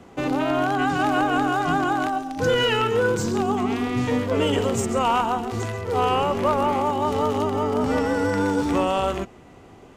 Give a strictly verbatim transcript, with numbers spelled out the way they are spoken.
Stars above.